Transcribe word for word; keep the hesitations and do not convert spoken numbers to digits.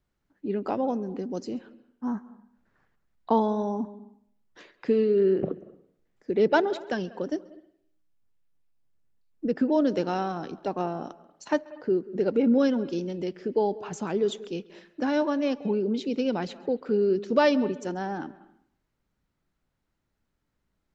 이름 까먹었는데 뭐지? 아, 어, 그, 그 레바논 식당이 있거든? 근데 그거는 내가 이따가 사, 그 내가 메모해 놓은 게 있는데 그거 봐서 알려줄게. 근데 하여간에 거기 음식이 되게 맛있고 그 두바이몰 있잖아.